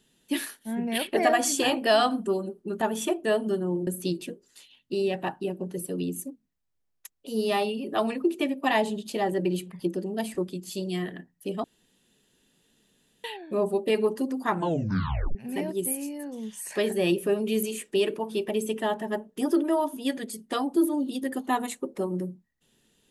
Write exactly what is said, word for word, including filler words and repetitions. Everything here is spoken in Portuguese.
Meu Eu tava Deus, imagina. chegando, eu tava chegando no, no sítio e, apa- e aconteceu isso. E aí, o único que teve coragem de tirar as abelhas, porque todo mundo achou que tinha ferrão, meu avô pegou tudo com a mão, Meu sabia? Deus. Pois é, e foi um desespero, porque parecia que ela tava dentro do meu ouvido, de tanto zumbido que eu tava escutando.